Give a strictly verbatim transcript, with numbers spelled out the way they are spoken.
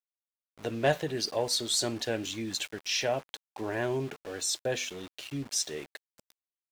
The method is also sometimes used for chopped, ground, or especially cube steak.